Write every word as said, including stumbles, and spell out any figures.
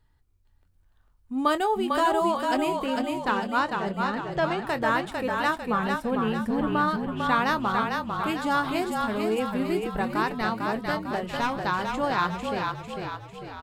મનોવિકારો અને તેની સારવાર દરમિયાન તમે કદાચ કેટલાક માણસોને ઘરમાં, શાળામાં કે જાહેર સ્થળોએ વિવિધ પ્રકારના વર્તન દર્શાવતા જોયા હશે.